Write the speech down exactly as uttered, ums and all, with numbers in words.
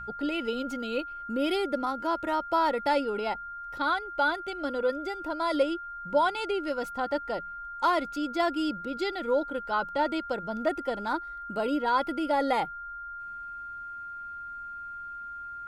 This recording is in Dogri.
उक्कले रेंज ने मेरे दमागा परा भार हटाई ओड़ेआ ऐ, खान पान ते मनोरंजन थमां लेई बौह्ने दी व्यवस्था तक्कर, हर चीजा गी बिजन रोक रकाबटा दे प्रबंधत करना बड़ी राहत दी गल्ल ऐ।